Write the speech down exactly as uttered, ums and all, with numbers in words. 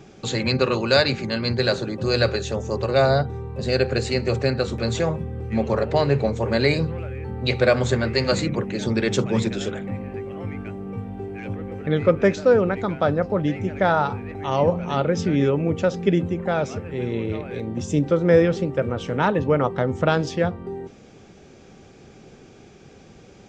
Procedimiento regular y finalmente la solicitud de la pensión fue otorgada. El señor expresidente ostenta su pensión como corresponde, conforme a ley, y esperamos se mantenga así porque es un derecho constitucional. En el contexto de una campaña política ha, ha recibido muchas críticas eh, en distintos medios internacionales. Bueno, acá en Francia